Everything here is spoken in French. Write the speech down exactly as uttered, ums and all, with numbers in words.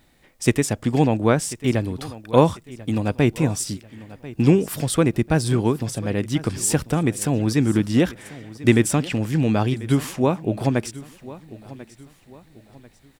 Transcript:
C'était sa plus grande angoisse et la nôtre. Or, il n'en a pas été ainsi. Non, François n'était pas heureux dans sa maladie comme certains médecins ont osé me le dire, des médecins qui ont vu mon mari deux fois au grand maximum.